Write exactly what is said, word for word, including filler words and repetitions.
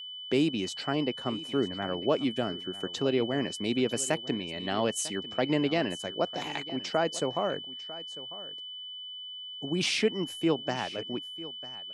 baby is trying to come through no matter what you've done through fertility awareness, maybe a vasectomy, and now it's you're pregnant again. And it's like, what the heck? We tried so hard. We tried so hard. We shouldn't feel bad. Like we feel bad.